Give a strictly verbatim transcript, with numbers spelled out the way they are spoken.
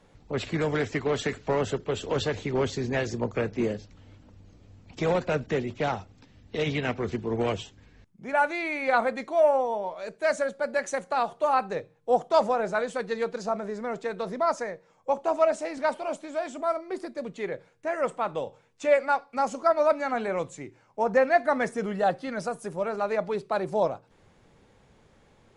ως κοινοβουλευτικός εκπρόσωπος, ως αρχηγός της Νέας Δημοκρατίας. Και όταν τελικά έγινα πρωθυπουργός. Δηλαδή αφεντικό τέσσερα, πέντε, έξι, επτά, οκτώ άντε. οκτώ φορές, δηλαδή ήσουν και δύο-τρεις αμεθυσμένος και το θυμάσαι. οκτώ φορές έχεις γαστρώσει στη ζωή σου, μάλλον μη στείτε μου κύριε. Τέλος πάντων. Και να, να σου κάνω εδώ μια άλλη ερώτηση. Όταν έκαμε στη δουλειά εκείνες τις φορές, δηλαδή που έχεις πάρει φόρα.